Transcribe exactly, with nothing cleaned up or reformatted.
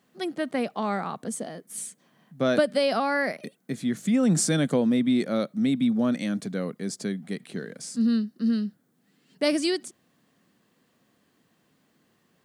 think that they are opposites. But, but they are... If you're feeling cynical, maybe uh, maybe one antidote is to get curious. Mm-hmm, mm-hmm. Because you would...